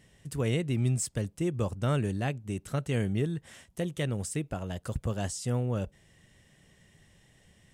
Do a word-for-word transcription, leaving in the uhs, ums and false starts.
citoyens des municipalités bordant le lac des trente et un milles, tel qu'annoncé par la corporation euh,